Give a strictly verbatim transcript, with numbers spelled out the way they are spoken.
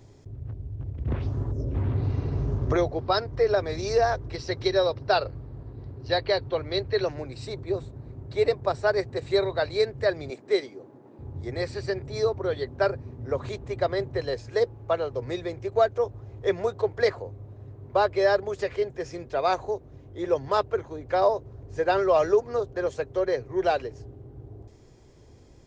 Preocupante la medida que se quiere adoptar, ya que actualmente los municipios quieren pasar este fierro caliente al ministerio y en ese sentido proyectar logísticamente el S L E P para el dos mil veinticuatro es muy complejo. Va a quedar mucha gente sin trabajo y los más perjudicados serán los alumnos de los sectores rurales.